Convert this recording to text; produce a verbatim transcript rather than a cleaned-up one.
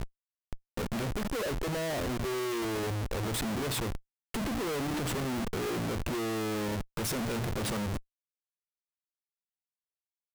Respecto al tema de los ingresos, ¿qué tipo de delitos son eh, los que presentan estas personas?